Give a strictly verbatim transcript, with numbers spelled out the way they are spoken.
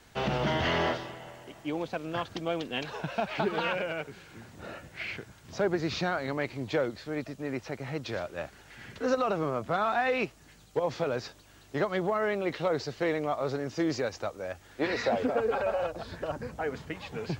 You almost had a nasty moment then. Yeah. So busy shouting and making jokes, really did nearly take a hedge out there. There's a lot of them about, eh? Well, fellas, you got me worryingly close to feeling like I was an enthusiast up there. You did say that. I was speechless.